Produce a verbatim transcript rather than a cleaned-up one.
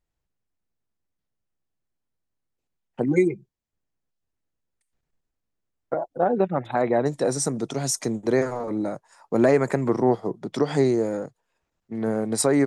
حلوين. انا عايز افهم حاجه، يعني انت اساسا بتروح اسكندريه ولا ولا اي مكان بنروحه بتروحي ن- نصيف